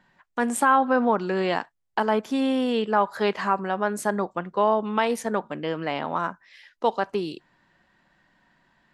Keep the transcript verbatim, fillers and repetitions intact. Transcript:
มันเศร้าไปหมดเลยอะอะไรที่เราเคยทำแล้วมันสนุกมันก็ไม่สนุกเหมือนเดิมแล้วอะปกติ